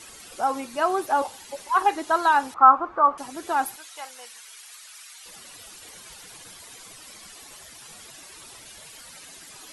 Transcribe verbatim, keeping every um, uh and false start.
او يتجوز، او واحد بيطلع خطيبته او صاحبته على السوشيال ميديا.